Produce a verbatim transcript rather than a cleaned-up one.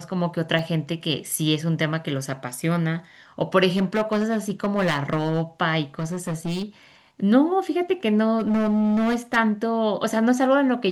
como que otra gente que sí es un tema que los apasiona, o por ejemplo cosas así como la ropa y cosas así. No, fíjate que no, no, no es tanto, o sea, no es algo en lo que